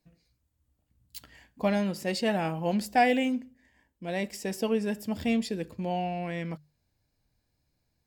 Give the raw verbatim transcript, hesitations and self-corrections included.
כל הנושא של ההום סטיילינג, מלא אקססוריז לצמחים, שזה כמו